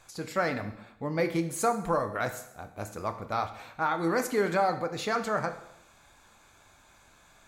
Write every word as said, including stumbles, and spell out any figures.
to train him. We're making some progress. Uh, best of luck with that. Uh, we rescued a dog, but the shelter had...